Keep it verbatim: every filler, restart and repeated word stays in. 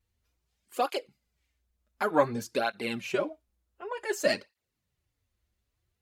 fuck it. I run this goddamn show. And like I said,